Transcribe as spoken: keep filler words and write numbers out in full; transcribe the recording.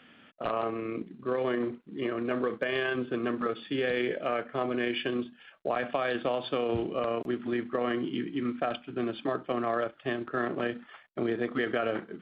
um, growing, you know, number of bands and number of C A uh, combinations. Wi-Fi is also, uh, we believe, growing e even faster than the smartphone R F TAM currently, and we think we have got a